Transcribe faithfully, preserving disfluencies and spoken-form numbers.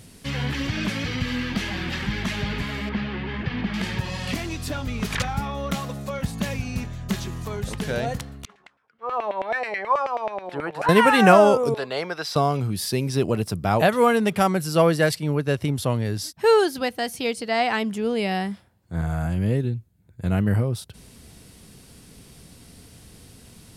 Can you tell me about all the first aid that you first okay. did? Whoa, hey, whoa. Does anybody know the name of the song, who sings it, what it's about? Everyone in the comments is always asking what that theme song is. Who's with us here today? I'm Julia. I'm Aiden, and I'm your host.